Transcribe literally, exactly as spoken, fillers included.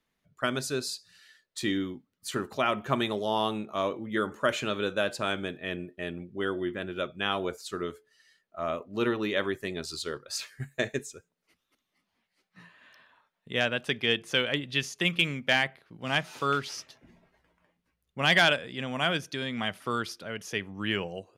premises to sort of cloud coming along, uh, your impression of it at that time, and and and where we've ended up now with sort of uh, literally everything as a service. Right? It's a... Yeah, that's a good. So I, just thinking back when I first, when I got, you know, when I was doing my first, I would say real